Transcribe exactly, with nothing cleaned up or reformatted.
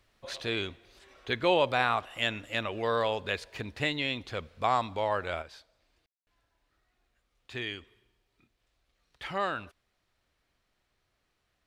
to, to go about in, in a world that's continuing to bombard us, to turn